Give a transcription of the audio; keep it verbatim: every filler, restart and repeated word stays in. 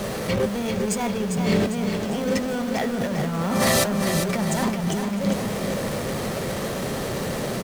Đối về với gia đình, đối về với yêu thương đã luôn ở đó và với cảm giác cảm giác rất